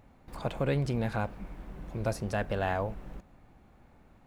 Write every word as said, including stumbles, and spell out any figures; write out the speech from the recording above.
ขอโทษด้วยจริงๆนะครับผมตัดสินใจไปแล้ว